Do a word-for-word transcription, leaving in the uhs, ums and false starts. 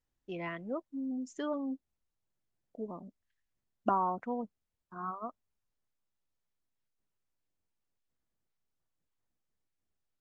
chỉ là nước xương của bò thôi. Đó.